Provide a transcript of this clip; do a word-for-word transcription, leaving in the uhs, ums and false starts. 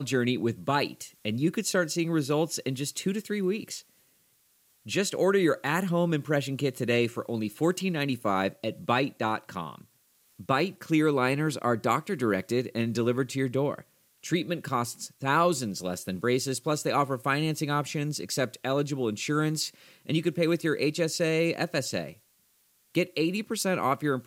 journey with Byte, and you could start seeing results in just two to three weeks. Just order your at-home impression kit today for only fourteen ninety-five at byte dot com. Byte clear liners are doctor-directed and delivered to your door. Treatment costs thousands less than braces, plus they offer financing options, accept eligible insurance, and you could pay with your H S A, F S A. Get eighty percent off your